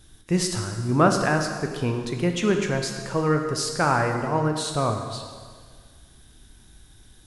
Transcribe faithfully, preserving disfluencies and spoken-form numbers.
This time you must ask the king to get you a dress the color of the sky and all its stars.